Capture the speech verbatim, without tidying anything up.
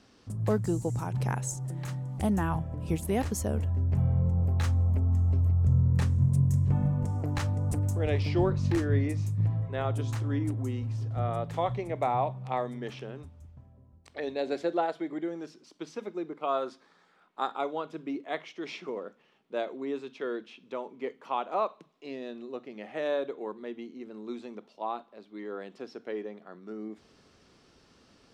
or Google Podcasts. And now, here's the episode. We're in a short series, now just three weeks, uh, talking about our mission. And as I said last week, we're doing this specifically because I, I want to be extra sure that we as a church don't get caught up in looking ahead or maybe even losing the plot as we are anticipating our move.